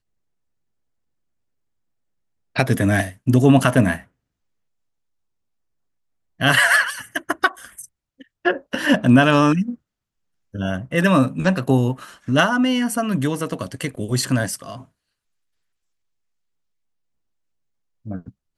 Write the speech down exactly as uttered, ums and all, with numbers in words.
勝ててない。どこも勝てない。あ、なるほどね。うんえ、でも、なんかこう、ラーメン屋さんの餃子とかって結構美味しくないですか？うん